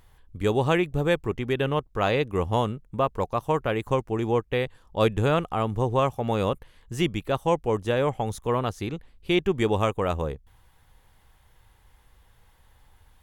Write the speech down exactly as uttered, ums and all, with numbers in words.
ব্যৱহাৰিকভাৱে প্ৰতিবেদনত প্ৰায়ে গ্ৰহণ বা প্ৰকাশৰ তাৰিখৰ পৰিৱৰ্তে অধ্যয়ন আৰম্ভ হোৱাৰ সময়ত, যি বিকাশৰ পৰ্যায়ৰ সংস্কৰণ আছিল, সেইটো ব্যৱহাৰ কৰা হয়।